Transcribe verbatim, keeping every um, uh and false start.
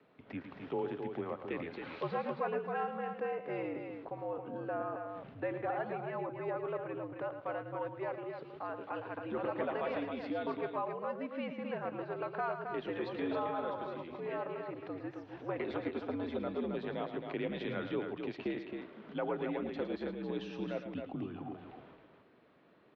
y todo ese tipo de bacterias. O sea que cuál es realmente eh, como la delgada línea, vuelvo y hago la pregunta, para no enviarlos al, al jardín a la pandemia, porque para uno es difícil dejarlos en la casa, eso es que cuidarlos, entonces, bueno. Eso que tú estás mencionando lo mencionaba, lo quería mencionar yo, porque es que, es que la guardería muchas veces no es un artículo de lujo.